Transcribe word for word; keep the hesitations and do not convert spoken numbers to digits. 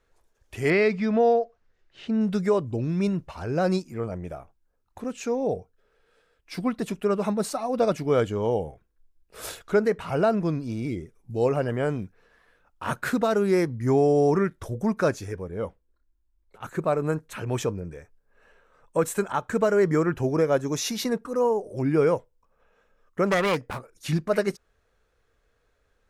대규모 힌두교 농민 반란이 일어납니다. 그렇죠. 죽을 때 죽더라도 한번 싸우다가 죽어야죠. 그런데 반란군이 뭘 하냐면 아크바르의 묘를 도굴까지 해버려요. 아크바르는 잘못이 없는데. 어쨌든 아크바르의 묘를 도굴해가지고 시신을 끌어올려요. 그런 다음에 길바닥에